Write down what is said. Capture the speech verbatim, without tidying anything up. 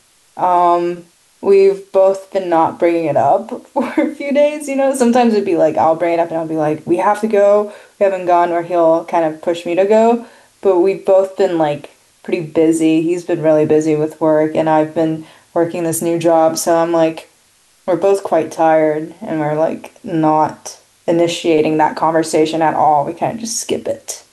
Um, we've both been not bringing it up for a few days, you know. Sometimes it'd be like I'll bring it up and I'll be like, we have to go. We haven't gone, or he'll kind of push me to go. But we've both been like pretty busy. He's been really busy with work, and I've been working this new job, so I'm like, we're both quite tired, and we're like not initiating that conversation at all. We kind of just skip it.